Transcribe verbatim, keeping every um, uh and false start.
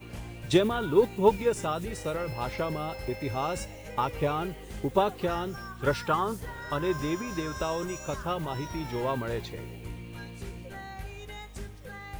જેમાં લોકભોગ્ય સાદી સરળ ભાષામાં ઇતિહાસ, આખ્યાન, ઉપાખ્યાન, દ્રષ્ટાંત અને દેવી દેવતાઓની કથા માહિતી જોવા મળે છે.